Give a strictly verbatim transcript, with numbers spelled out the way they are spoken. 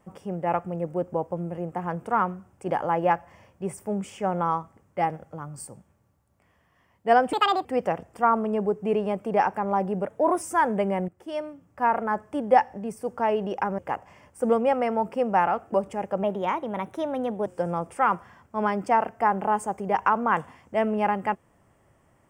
Kim Darroch menyebut bahwa pemerintahan Trump tidak layak, disfungsional, dan langsung. Dalam cuitan di Twitter, Trump menyebut dirinya tidak akan lagi berurusan dengan Kim karena tidak disukai di Amerika. Sebelumnya memo Kim Darroch bocor ke media di mana Kim menyebut Donald Trump memancarkan rasa tidak aman dan menyarankan